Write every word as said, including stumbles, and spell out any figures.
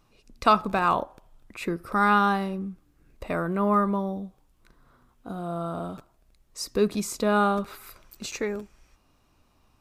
talk about true crime, paranormal, uh, spooky stuff. It's true.